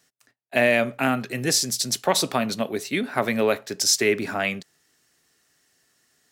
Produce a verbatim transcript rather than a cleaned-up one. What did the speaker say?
Um, and in this instance, Proserpine is not with you, having elected to stay behind